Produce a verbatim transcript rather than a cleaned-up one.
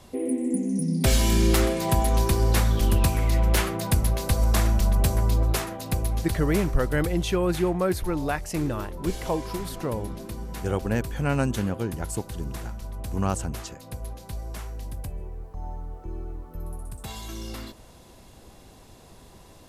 The Korean program ensures your most relaxing night with cultural stroll. 여러분의 편안한 저녁을 약속드립니다. 문화 산책.